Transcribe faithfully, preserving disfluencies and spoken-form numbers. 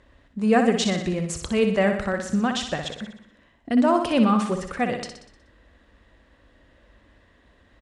The other champions played their parts much better, and all came off with credit.